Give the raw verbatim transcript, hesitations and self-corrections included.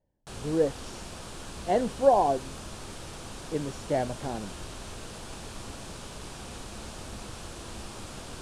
grifts, and frauds in the scam economy.